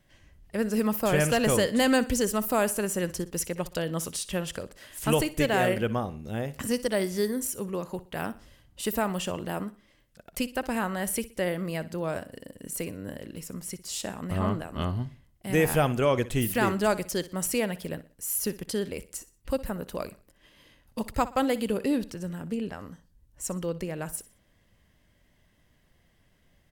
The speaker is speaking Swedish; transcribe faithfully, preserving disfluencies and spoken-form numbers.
Jag vet inte hur man föreställer sig. Nej men precis, man föreställer sig den typiska blottare i någon sorts trenchcoat. Han sitter där, äldre man. Nej. Han sitter där i jeans och blå skjorta, tjugofem-årsåldern. Tittar på henne, sitter med då sin, liksom, sitt kön i uh-huh, handen. Uh-huh. Det är framdraget tydligt. Framdraget tydligt. Man ser den här killen supertydligt på ett pendeltåg. Och pappan lägger då ut den här bilden som då delats.